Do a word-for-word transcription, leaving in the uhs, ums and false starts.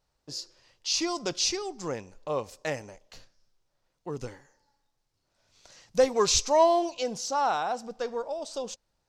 the children of Anak were there. They were strong in size, but they were also